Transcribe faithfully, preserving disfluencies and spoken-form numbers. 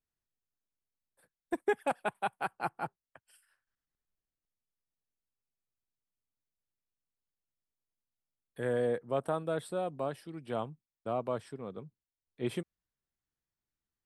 Ee, vatandaşlığa başvuracağım. Daha başvurmadım. Eşim